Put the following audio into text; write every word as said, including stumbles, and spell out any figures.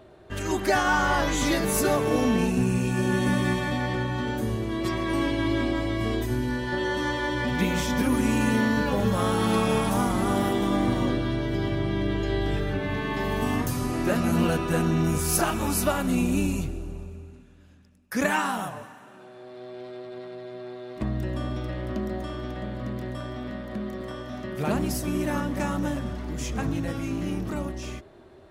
Ukáže, co umí. Když druhým pomáhá. Tenhle ten samozvaný král. V dlani svírám kámen, už ani nevím proč.